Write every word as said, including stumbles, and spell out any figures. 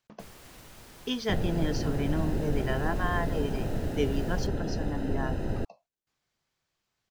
Ella tiene el sobrenombre de la Dama Alegre debido a su personalidad.